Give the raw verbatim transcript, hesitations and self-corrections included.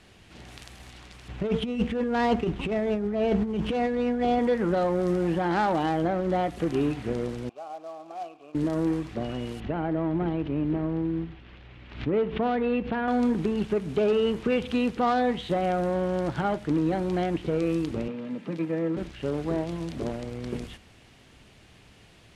Her cheeks were like a cherry red, and the cherry red as a rose. How I love that pretty girl. God Almighty knows, boy, God Almighty knows. With forty pound beef a day, whiskey for sale, how can a young man stay away when the pretty girl looks so well, boys?